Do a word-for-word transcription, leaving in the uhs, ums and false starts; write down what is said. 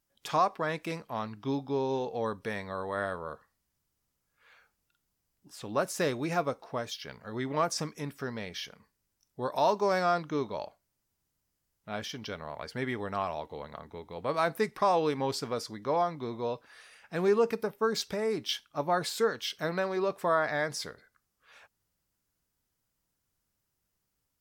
top ranking on Google or Bing or wherever. So let's say we have a question or we want some information. We're all going on Google. I shouldn't generalize. Maybe we're not all going on Google, but I think probably most of us, we go on Google and we look at the first page of our search and then we look for our answer.